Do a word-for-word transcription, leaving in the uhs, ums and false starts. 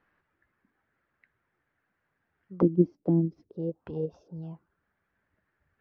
дагестанские песни